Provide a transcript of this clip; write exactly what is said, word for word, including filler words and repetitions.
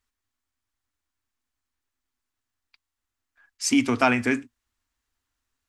Sí, total. Entonces,